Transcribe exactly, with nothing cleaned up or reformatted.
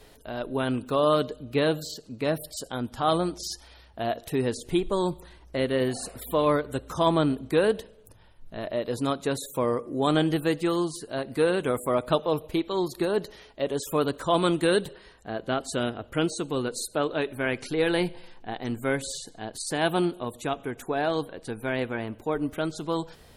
uh, when God gives gifts and talents uh, to his people, it is for the common good. Uh, it is not just for one individual's uh, good or for a couple of people's good. It is for the common good. Uh, that's a, a principle that's spelled out very clearly uh, in verse uh, seven of chapter twelve. It's a very, very important principle.